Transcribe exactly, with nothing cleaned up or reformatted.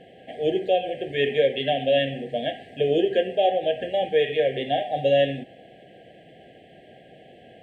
ஒரு கால் மட்டும் போயிருக்கு அப்படின்னா ஐம்பதாயிரம் கொடுப்பாங்க. இல்லை ஒரு கண் பார்வை மட்டும்தான் போயிருக்கு அப்படின்னா ஐம்பதாயிரம்